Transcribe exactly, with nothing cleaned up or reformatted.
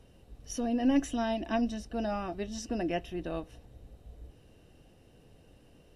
So in the next line, I'm just gonna, we're just gonna get rid of